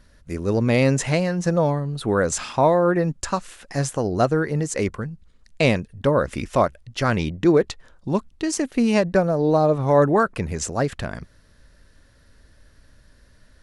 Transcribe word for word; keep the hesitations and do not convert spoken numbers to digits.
The little man's hands and arms were as hard and tough as the leather in his apron, and Dorothy thought Johnny Dooit looked as if he had done a lot of hard work in his lifetime.